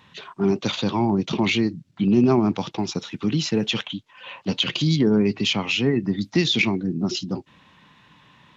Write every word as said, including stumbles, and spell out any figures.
un interférent étranger d'une énorme importance à Tripoli, c'est la Turquie. La Turquie euh, était chargée d'éviter ce genre d'incident.